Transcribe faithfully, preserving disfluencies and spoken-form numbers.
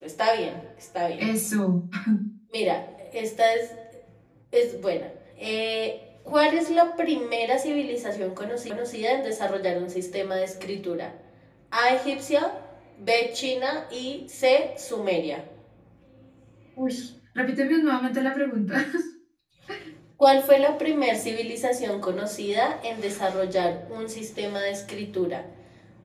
Está bien, está bien. Eso. Mira, esta es, es buena. Eh, ¿cuál es la primera civilización conocida en desarrollar un sistema de escritura? A, egipcia, B, china y C, sumeria. Uy, repíteme nuevamente la pregunta. ¿Cuál fue la primera civilización conocida en desarrollar un sistema de escritura?